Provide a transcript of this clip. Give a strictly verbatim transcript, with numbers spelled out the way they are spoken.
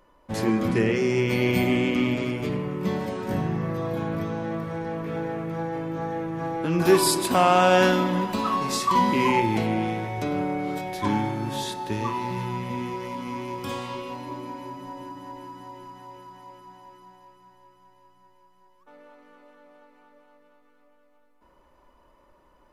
today. And this time is here to stay.